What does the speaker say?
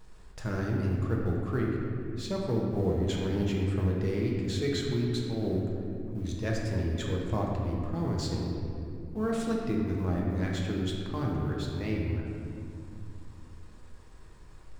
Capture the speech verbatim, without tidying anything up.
Time in Cripple Creek, several boys ranging from a day to six weeks old, whose destinies were thought to be promising, were afflicted with my master's ponderous name.